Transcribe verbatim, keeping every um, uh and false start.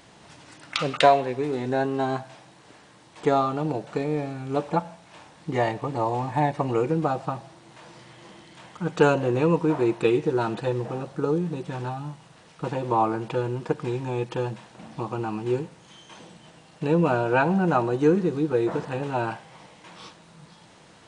Bên trong thì quý vị nên uh, cho nó một cái lớp đất dài khoảng độ hai phân rưỡi đến ba phân. Ở trên thì nếu mà quý vị kỹ thì làm thêm một cái lớp lưới để cho nó có thể bò lên trên, nó thích nghỉ ngơi trên hoặc là nằm ở dưới. Nếu mà rắn nó nằm ở dưới thì quý vị có thể là